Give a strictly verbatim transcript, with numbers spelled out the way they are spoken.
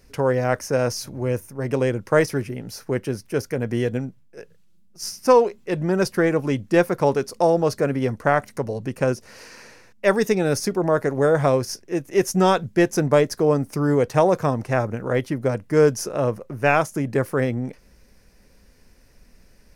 access with regulated price regimes, which is just going to be an, so administratively difficult, it's almost going to be impracticable, because everything in a supermarket warehouse, it, it's not bits and bytes going through a telecom cabinet, right? You've got goods of vastly differing